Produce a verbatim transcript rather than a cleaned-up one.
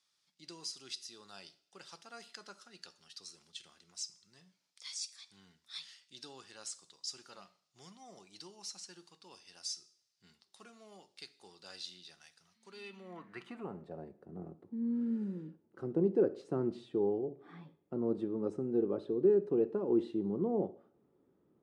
移動する必要ない。これ働き方改革の一つでももちろんありますもんね。確かに、うんはい、移動を減らすこと、それから物を移動させることを減らす、うん、これも結構大事じゃないかな。これもできるんじゃないかなと。うん簡単に言ったら地産地消、はい、あの自分が住んでる場所で採れた美味しいものを